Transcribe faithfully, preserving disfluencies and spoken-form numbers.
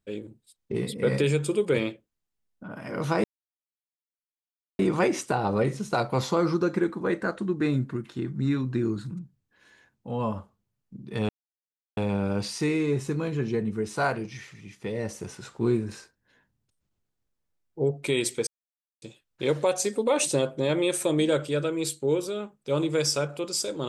Aí, espero que esteja tudo bem. É, vai, vai estar, vai estar. Com a sua ajuda, creio que vai estar tudo bem, porque, meu Deus, mano. Ó, você você manja de aniversário, de, de festa, essas coisas? O que especial? Eu participo bastante, né? A minha família aqui, a da minha esposa, tem um aniversário toda semana.